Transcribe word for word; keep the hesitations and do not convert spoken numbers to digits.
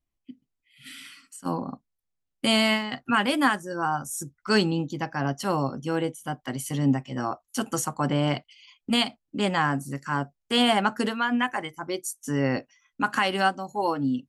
そう。で、まあ、レナーズはすっごい人気だから超行列だったりするんだけど、ちょっとそこで、ね、レナーズ買って、まあ、車の中で食べつつ、まあ、カイルアの方に